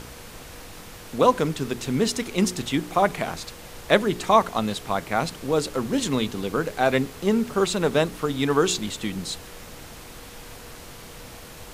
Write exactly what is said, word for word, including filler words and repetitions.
Welcome to the Thomistic Institute podcast. Every talk on this podcast was originally delivered at an in-person event for university students.